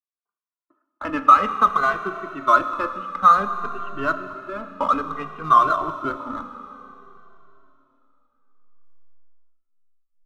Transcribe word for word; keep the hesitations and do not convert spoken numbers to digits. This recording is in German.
Eine weit verbreitete Gewalttätigkeit hat erschwerende, vor allem regionale Auswirkungen.